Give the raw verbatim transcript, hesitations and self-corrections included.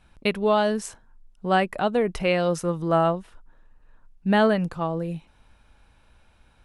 It was, like other tales of love, melancholy.